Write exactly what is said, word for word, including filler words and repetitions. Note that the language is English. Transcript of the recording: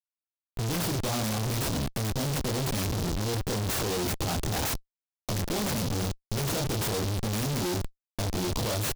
This is John Robinson, and thanks for listening to the Real Film Stories podcast. Unfortunately, this episode is being used at the request